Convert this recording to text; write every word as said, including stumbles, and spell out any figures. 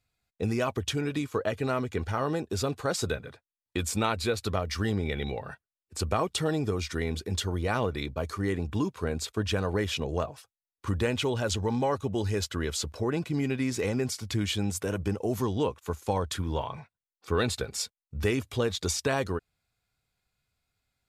And the opportunity for economic empowerment is unprecedented. It's not just about dreaming anymore. It's about turning those dreams into reality by creating blueprints for generational wealth. Prudential has a remarkable history of supporting communities and institutions that have been overlooked for far too long. For instance, they've pledged a staggering